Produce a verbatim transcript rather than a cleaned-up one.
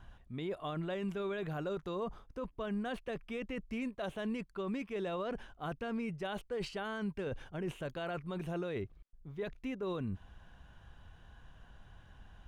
मी online जो वेळ घालवतो तो पन्नास टक्के ते तीन तासांनी कमी केल्यावर आता मी जास्त शांत आणि सकारात्मक झालोय. व्यक्ती दोन